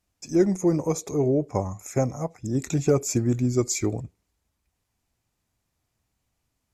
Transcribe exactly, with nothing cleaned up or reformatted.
Irgendwo in Osteuropa, fernab jeglicher Zivilisation.